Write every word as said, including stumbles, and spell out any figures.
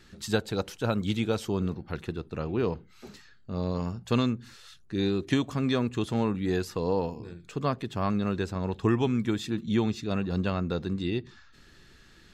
지자체가 투자한 일 위가 수원으로 밝혀졌더라고요. 어, 저는 그 교육 환경 조성을 위해서 네. 초등학교 저학년을 대상으로 돌봄 교실 이용 시간을 연장한다든지